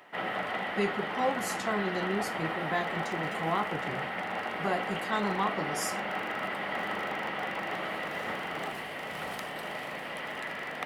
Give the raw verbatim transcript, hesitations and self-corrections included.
They proposed turning the newspaper back into a cooperative, but Economopoulos